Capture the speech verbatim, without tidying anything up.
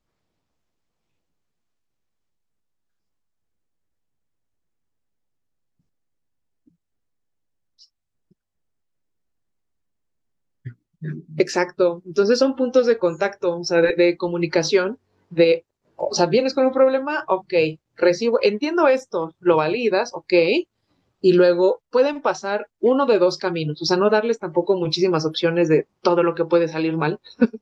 Exacto. Entonces son puntos de contacto, o sea, de, de comunicación, de, o sea, vienes con un problema, ok, recibo, entiendo esto, lo validas, ok, y luego pueden pasar uno de dos caminos, o sea, no darles tampoco muchísimas opciones de todo lo que puede salir mal,